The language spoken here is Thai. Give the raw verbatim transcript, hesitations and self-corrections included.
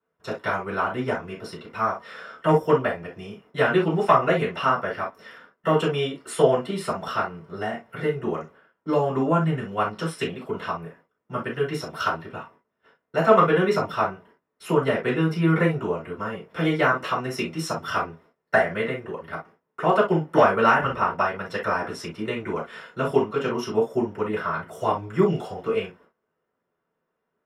จัดการเวลาได้อย่างมีประสิทธิภาพเราควรแบ่งแบบนี้อย่างที่คุณผู้ฟังได้เห็นภาพไปครับเราจะมีโซนที่สำคัญและเร่งด่วนลองดูว่าในหนึ่งวันเจ้าสิ่งที่คุณทำเนี่ยมันเป็นเรื่องที่สำคัญหรือเปล่าและถ้ามันเป็นเรื่องที่สำคัญส่วนใหญ่เป็นเรื่องที่เร่งด่วนหรือไม่พยายามทำในสิ่งที่สำคัญแต่ไม่เร่งด่วนครับเพราะถ้าคุณปล่อยเวลาให้มันผ่านไปมันจะกลายเป็นสิ่งที่เร่งด่วนแล้วคุณก็จะรู้สึกว่าคุณบริหารความยุ่งของตัวเอง